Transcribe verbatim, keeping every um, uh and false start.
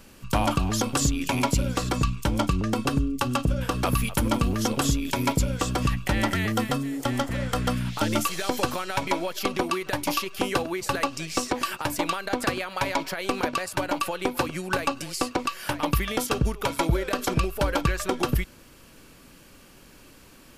Ah, sorcier ladies. I feel to know sorcier ladies. I dey sit down for corner, be watching the way that you shaking your waist like this. As a man that I am, I am trying my best, but I'm falling for you like this. I'm feeling so good cause the way that you move, all the girls will go fit.